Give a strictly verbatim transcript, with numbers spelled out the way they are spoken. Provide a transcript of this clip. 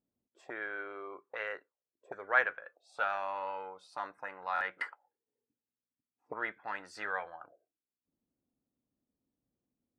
to it to the right of it. So something like three point zero one.